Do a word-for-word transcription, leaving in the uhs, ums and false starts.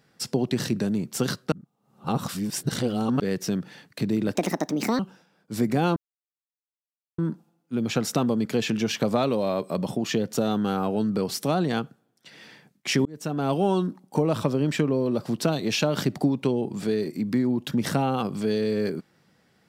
ספורט יחידני, צריך את האח וסנחרם בעצם, כדי לתת לך את התמיכה, וגם, למשל סתם במקרה של ג'וש קוואלו, הבחור שיצא מהארון באוסטרליה, כשהוא יצא מהארון, כל החברים שלו לקבוצה ישר חיבקו אותו, והביעו תמיכה, ו...